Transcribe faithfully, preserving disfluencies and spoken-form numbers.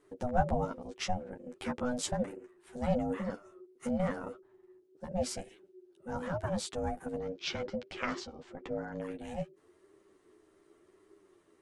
The Rebel children kept on swimming, for they knew how. And now, let me see. Well, how about a story of an enchanted castle for tomorrow night, eh?